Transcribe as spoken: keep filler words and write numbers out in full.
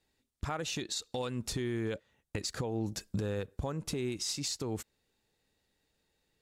parachutes onto, it's called the Ponte Sisto.